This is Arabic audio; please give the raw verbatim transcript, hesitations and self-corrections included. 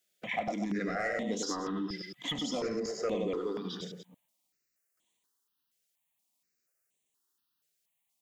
حد من اللي معايا بس ما عملوش